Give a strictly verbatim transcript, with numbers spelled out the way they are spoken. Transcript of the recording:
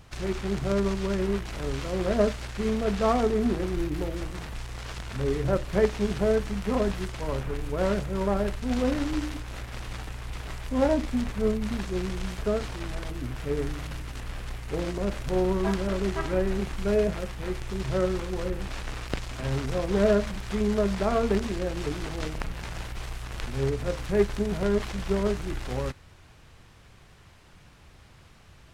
taken her away, and the left seem a darling anymore. May have taken her to Georgia for to wear her life away. While she comes in darkly and pale, oh, my poor Nellie Grace may have taken her away, and they'll never see my darling anymore. May have taken her to Georgia for